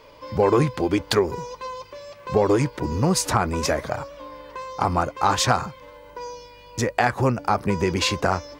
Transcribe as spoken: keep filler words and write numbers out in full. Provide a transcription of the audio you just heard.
বড়ই পবিত্র, বড়ই পুণ্যস্থানী জায়গা। আমার আশা যে এখন আপনি দেবী সীতা